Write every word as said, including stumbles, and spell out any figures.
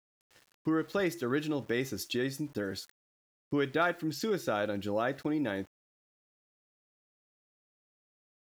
who replaced original bassist Jason Thirsk, who had died from suicide on July twenty-ninth.